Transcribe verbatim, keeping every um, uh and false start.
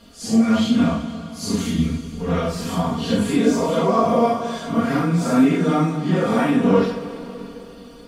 so nach China zu fliegen oder zu fahren. Ich empfehle es auf Dauer, aber man kann sein Leben lang hier rein in Deutschland